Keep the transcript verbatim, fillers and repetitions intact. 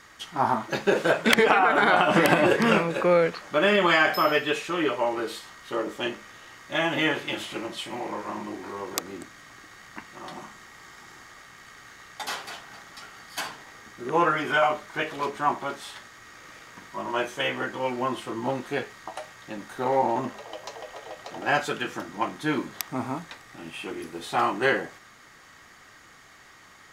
Uh-huh. Oh, good. But anyway, I thought I'd just show you all this sort of thing. And here's instruments from all around the world. I mean, uh, rotary valve piccolo trumpets. One of my favorite old ones from Munke in Cologne. And that's a different one too. Uh-huh. I'll show you the sound there.